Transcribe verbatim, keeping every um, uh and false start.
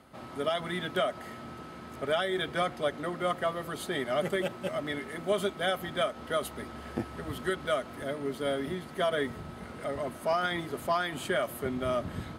that I would eat a duck. But I ate a duck like no duck I've ever seen. I think, I mean, it wasn't Daffy Duck, trust me. It was good duck. It was, uh, he's got a, a, a fine, he's a fine chef. And uh,